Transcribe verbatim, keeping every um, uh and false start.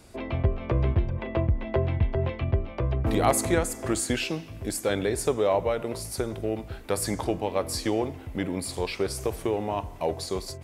Die Askias Precision ist ein Laserbearbeitungszentrum, das in Kooperation mit unserer Schwesterfirma Auxos